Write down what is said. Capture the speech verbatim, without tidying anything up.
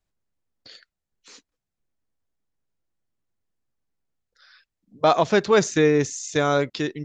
Bah, en fait, ouais, c'est c'est un- une